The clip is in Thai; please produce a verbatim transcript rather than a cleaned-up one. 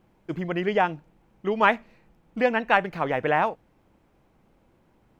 คือพิมพ์วันนี้หรือยังรู้ไหมเรื่องนั้นกลายเป็นข่าวใหญ่ไปแล้ว